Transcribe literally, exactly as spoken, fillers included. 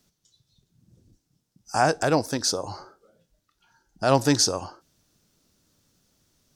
I, I don't think so. I don't think so.